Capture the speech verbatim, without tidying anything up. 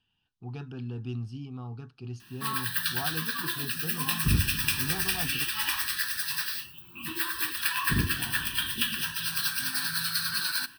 وجاب بنزيما وجاب كريستيانو. وعلى ذكر كريستيانو ده ان هو طبعا